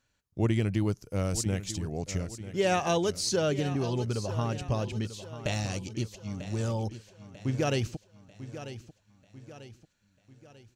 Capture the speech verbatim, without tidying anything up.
What are you going to do with us next year, Wolchuk? Uh, yeah, uh, let's uh, get into a little bit of a hodgepodge mixed bag, if you will. We've got a, we've got a, we've got a, we've got a.